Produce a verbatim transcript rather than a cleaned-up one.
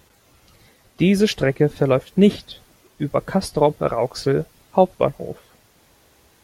Diese Strecke verläuft nicht über Castrop-Rauxel Hbf.